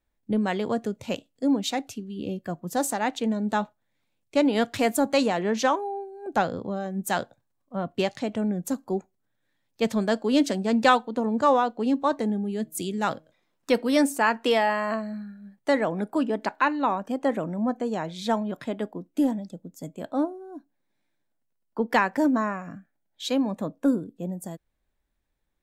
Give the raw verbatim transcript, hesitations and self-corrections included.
nhưng mà liệu tôi thể ư một sát ti vi cả cũng rất xa trên non đâu thế nữa khi cho tay giờ nó rong tờ giờ biết khi đâu nữa chắc cũ giờ thằng đó cũng những trận dân giao của tôi luôn câu à cũng những bỏ tiền nữa mới có chỉ lợi giờ cũng những xa tiền tới rồi nó cũng có chắc ăn lò thế tới rồi nó mất tay giờ rong giờ khi đâu cũng tiền nó giờ cũng sẽ tiền ơ cũng cả cơ mà sẽ muốn thầu tử cho nên giờ